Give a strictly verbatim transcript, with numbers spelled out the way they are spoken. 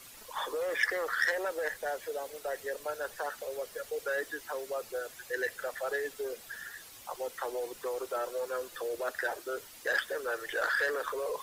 خدایش که خیلی بهتر شد. همون در گرمن سخت آورد اما در اینجا توبت الکترافریز اما تمام دارو درمان هم توبت کرده گشتم نمیشه. خیلی خدا